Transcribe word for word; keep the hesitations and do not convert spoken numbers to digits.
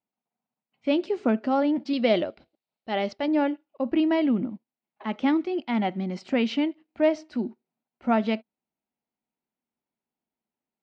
Thank you for calling Develop. Para español, oprima el uno. Accounting and Administration, press two. Project